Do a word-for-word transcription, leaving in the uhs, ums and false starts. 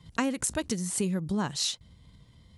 I had expected to see her blush.